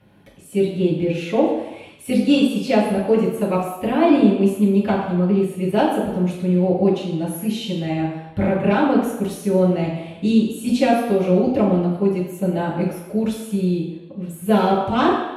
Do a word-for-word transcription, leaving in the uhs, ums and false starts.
Сергей Бершов. Сергей сейчас находится в Австралии, мы с ним никак не могли связаться, потому что у него очень насыщенная программа экскурсионная. И сейчас тоже утром он находится на экскурсии в зоопарк.